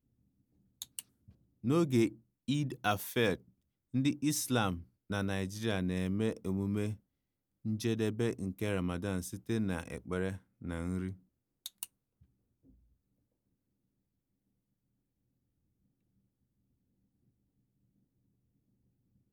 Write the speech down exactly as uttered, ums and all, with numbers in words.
N'oge Eid al-Fitr, ndị Islam na Naịjirịa na-eme emume njedebe nke Ramadan site n'ekpere na nri.